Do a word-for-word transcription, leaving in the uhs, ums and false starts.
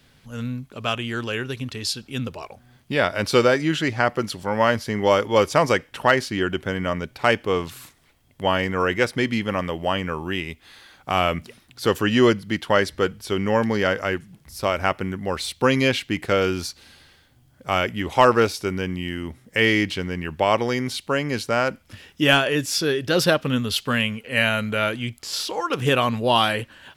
and about a year later, they can taste it in the bottle. Yeah, and so that usually happens from wine scene. Well, well, it sounds like twice a year, depending on the type of wine, or I guess maybe even on the winery. Um, yeah. So for you, it'd be twice. But so normally, I, I saw it happen more springish because uh, you harvest and then you age and then you're bottling spring. Is that? Yeah, it's uh, it does happen in the spring, and uh, you sort of hit on why.